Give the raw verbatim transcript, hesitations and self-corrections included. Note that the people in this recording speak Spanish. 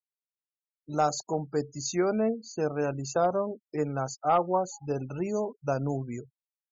Las competiciones se realizaron en las aguas del río Danubio.